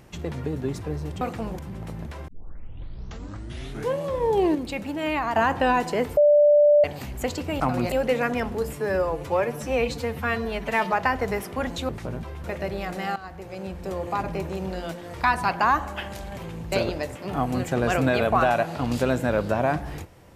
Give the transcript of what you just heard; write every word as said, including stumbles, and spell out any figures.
B doisprezece. Oricum. Mm, ce bine arată acest. Să știi că eu, eu deja mi-am pus o porție, Ștefan e treaba ta, te descurci. Cătăria mea a devenit o parte din casa ta. De invers. Am înțeles nerăbdarea. Am înțeles nerăbdarea.